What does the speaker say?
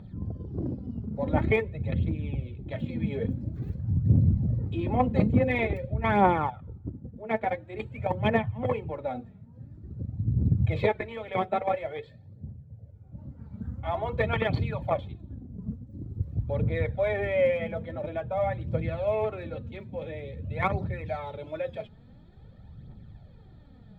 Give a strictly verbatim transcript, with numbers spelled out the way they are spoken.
por la gente que allí, que allí vive. Y Montes tiene una, una característica humana muy importante, que se ha tenido que levantar varias veces. A Montes no le ha sido fácil, porque después de lo que nos relataba el historiador, de los tiempos de, de auge de la remolacha